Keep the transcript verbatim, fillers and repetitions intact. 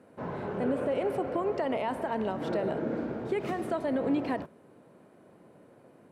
Dann ist der Infopunkt deine erste Anlaufstelle. Hier kannst du auch deine Unikarte